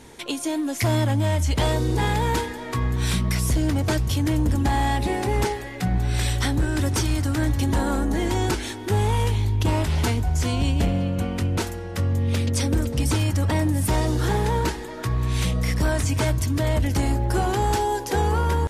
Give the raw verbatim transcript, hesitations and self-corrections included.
이젠 너 사랑하지 않나 가슴에 박히는 그 말을 아무렇지도 않게 너는 내게 했지. 참 웃기지도 않는 상황 그 거지 같은 말을 듣고도